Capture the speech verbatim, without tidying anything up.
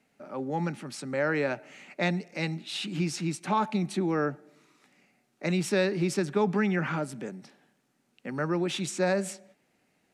a woman from Samaria, and and she, he's he's talking to her, and he says he says, "Go bring your husband." And remember what she says?